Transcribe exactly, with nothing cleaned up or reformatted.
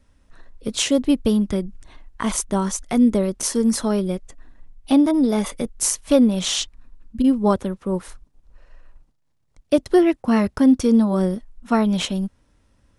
It should be painted, as dust and dirt soon soil it, and unless it's finished, be waterproof. It will require continual varnishing.